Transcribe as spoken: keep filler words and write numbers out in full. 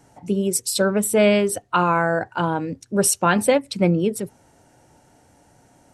these services are um, responsive to the needs of